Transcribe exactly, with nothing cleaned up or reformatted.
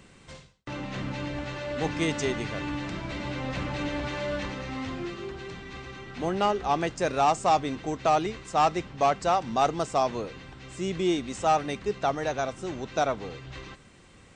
முக்கிய செய்திகள். முன்னாள் அமைச்சர் ராசாவின் கூட்டாளி சாதிக் பாட்ஷா மர்ம சாவு. சிபிஐ விசாரணைக்கு தமிழக அரசு உத்தரவு.